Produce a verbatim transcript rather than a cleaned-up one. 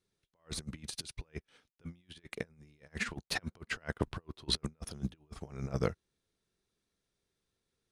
bars and beats display. The music and the actual tempo track of Pro Tools have nothing to do with one another.